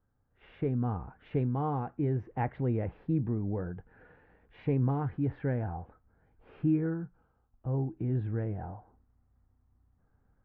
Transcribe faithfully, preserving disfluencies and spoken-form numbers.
Shema. Shema is actually a Hebrew word. Shema Yisrael. Hear, O Israel.